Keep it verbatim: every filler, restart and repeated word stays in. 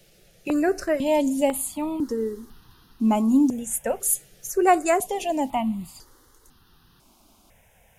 Une autre réalisation de Manning Lee Stokes sous l'alias de Jonathan Lee.